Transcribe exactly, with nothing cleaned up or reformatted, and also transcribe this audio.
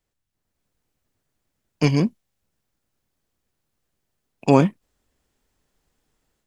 Mhm. Ouais.